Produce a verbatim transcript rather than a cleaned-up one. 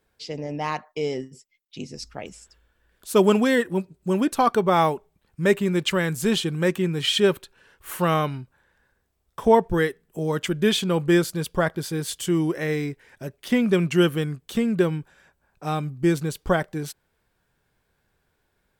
and that is Jesus Christ. So when we're when, when we talk about making the transition, making the shift from corporate or traditional business practices to a, a kingdom-driven, kingdom um, business practice,